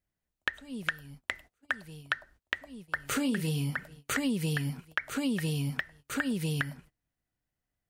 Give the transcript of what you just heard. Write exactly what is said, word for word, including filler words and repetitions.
Preview, preview, preview, preview, preview, preview, preview.